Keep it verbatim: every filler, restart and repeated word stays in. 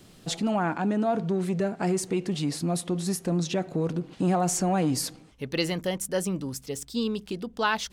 Acho que não há a menor dúvida a respeito disso. Nós todos estamos de acordo em relação a isso. Representantes das indústrias química e do plástico